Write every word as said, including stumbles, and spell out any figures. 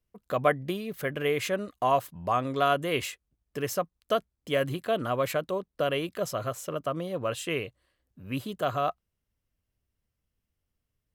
कबड्डीफेडरेशन् of Bangladesh त्रिसप्तत्यधिकनवशतोत्तरैकसहस्रतमे वर्षे विहितः।